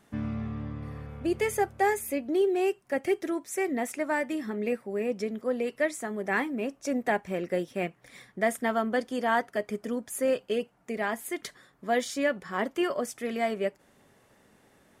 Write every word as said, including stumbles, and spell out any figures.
बीते सप्ताह सिडनी में कथित रूप से नस्लवादी हमले हुए, जिनको लेकर समुदाय में चिंता फैल गई है। दस नवंबर की रात कथित रूप से एक तिरासठ वर्षीय भारतीय ऑस्ट्रेलियाई व्यक्ति